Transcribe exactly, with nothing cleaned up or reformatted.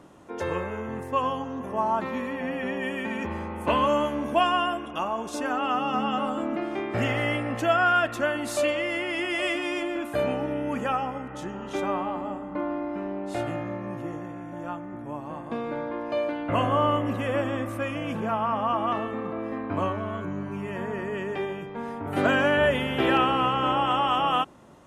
春风化雨，凤凰翱翔，迎着晨曦，扶摇直上。星夜阳光，梦也飞扬，梦也飞扬。